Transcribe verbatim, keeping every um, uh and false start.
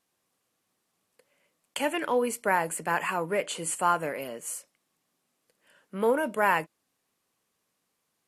Kevin always brags about how rich his father is. Mona brags